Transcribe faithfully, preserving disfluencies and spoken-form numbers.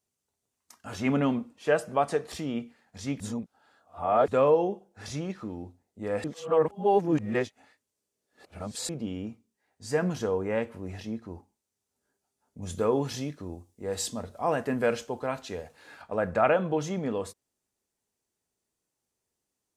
Římanům šest dvacet tři říká, a do hříchu je snorbovu než ramsidí zemřou je kvůli hříchu. Mzdou hříchu je smrt. Ale ten verš pokračuje. Ale darem Boží milosti